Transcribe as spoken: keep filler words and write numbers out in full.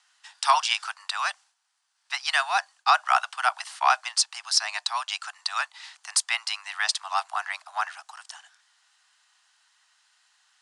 Told you you couldn't do it. But you know what? I'd rather put up with five minutes of people saying I told you you couldn't do it than spending the rest of my life wondering, I wonder if I could have done it.